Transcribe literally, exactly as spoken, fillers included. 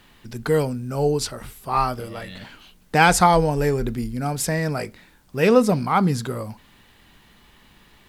The girl knows her father. Yeah. Like, that's how I want Layla to be. You know what I'm saying? Like, Layla's a mommy's girl.